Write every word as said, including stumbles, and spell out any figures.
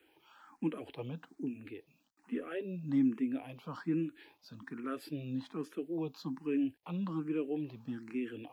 und auch damit umgehen. Die einen nehmen Dinge einfach hin, sind gelassen, nicht aus der Ruhe zu bringen. Andere wiederum, die begehren